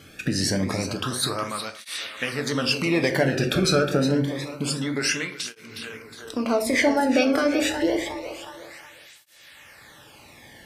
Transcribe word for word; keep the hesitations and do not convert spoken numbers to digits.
wie sich seine keine Tattoos zu haben, aber wenn ich jetzt jemanden spiele, der keine Tattoos hat, dann müssen die überschminkt. Und hast du schon mal einen Banker gespielt?